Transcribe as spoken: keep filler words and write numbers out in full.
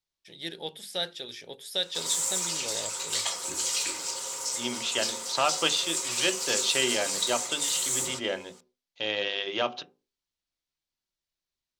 Çünkü otuz saat çalışıyor. otuz saat çalışırsan bin dolar haftada. İyiymiş yani, saat başı ücret de şey yani, yaptığın iş gibi değil yani. Ee, yaptı